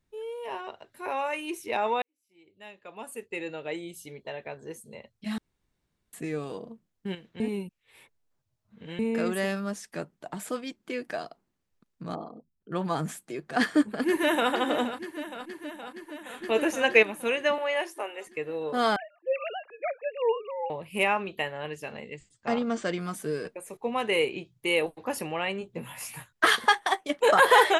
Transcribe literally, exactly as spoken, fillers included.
いや、かわいいし、淡いし、なんか混ぜてるのがいいし、みたいな感じですね。いや、ですよ。うんうん。えー、なんかえー、そ羨ましかった。遊びっていうか、まあ、ロマンスっていうか。私なんか今それで思い出したんですけど、はい。部屋みたいなのあるじゃないですか。あります、あります。なんかそこまで行ってお菓子もらいに行ってました。やっぱ、